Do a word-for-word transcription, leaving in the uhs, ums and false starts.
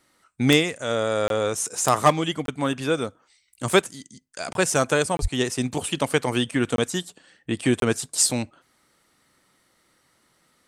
Mais euh, ça ramollit complètement l'épisode. En fait, il, il, après c'est intéressant parce que y a, c'est une poursuite en fait en véhicule automatique, véhicules automatiques qui sont